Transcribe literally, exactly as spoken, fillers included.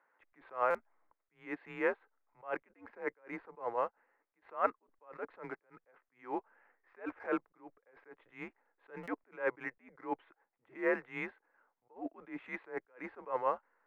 ਕਿਸਾਨ ਪੀ ਏ C S marketing ਸਹਿਕਾਰੀ ਸਭਾਵਾਂ ਕਿਸਾਨ ਉਤਪਾਦਕ ਸੰਗਠਨ ਐਫ ਪੀ ਓ self help group S H ਜੀ ਸੰਯੁਕਤ ਲਾਇਬਿਲਿਟੀ ਗਰੁੱਪਸ ਜੇ ਐਲ ਜੀਜ਼ ਬਹੁ ਉਦੇਸ਼ੀ ਸਹਿਕਾਰੀ ਸਭਾਵਾਂ